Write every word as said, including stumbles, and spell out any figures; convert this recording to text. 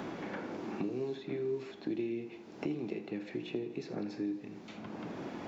Most youths today think that their future is uncertain.